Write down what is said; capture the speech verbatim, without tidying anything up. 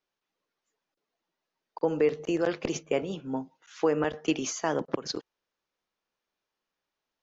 Convertido al cristianismo, fue martirizado por su fe.